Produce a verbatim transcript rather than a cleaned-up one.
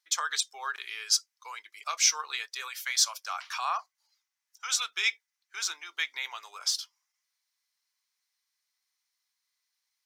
Target's board is going to be up shortly at daily face off dot com. Who's the big, who's the new big name on the list?